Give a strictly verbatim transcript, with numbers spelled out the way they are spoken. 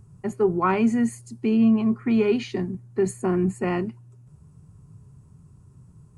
As the wisest being in creation, the sun said.